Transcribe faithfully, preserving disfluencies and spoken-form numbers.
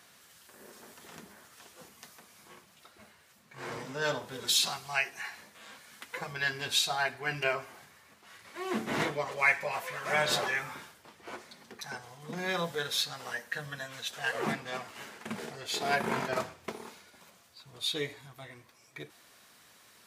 A little bit of sunlight coming in this side window. You want to wipe off your residue. Got a little bit of sunlight coming in this back window, or the side window. So we'll see if I can get